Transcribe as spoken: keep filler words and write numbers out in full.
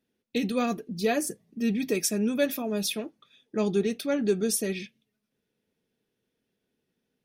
Edward Díaz débute avec sa nouvelle formation lors de l'Étoile de Bessèges.